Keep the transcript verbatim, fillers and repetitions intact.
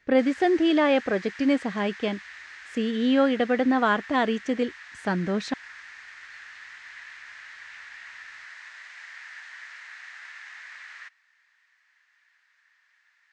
പ്രതിസന്ധിയിലായ പ്രൊജക്ടിനെ സഹായിക്കാൻ C. E. O ഇടപെടുന്ന വാർത്ത അറിയിച്ചതിൽ സന്തോഷം.